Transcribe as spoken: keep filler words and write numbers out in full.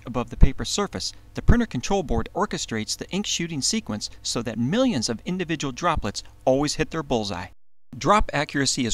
above the paper surface, the printer control board orchestrates the ink shooting sequence so that millions of individual droplets always hit their bullseye. Drop accuracy is